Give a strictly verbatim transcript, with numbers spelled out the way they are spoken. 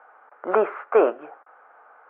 listig